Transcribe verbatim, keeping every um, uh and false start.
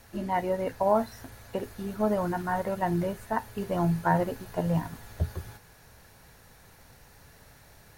Originario de Oors, el hijo de una madre holandesa y de un padre italiano.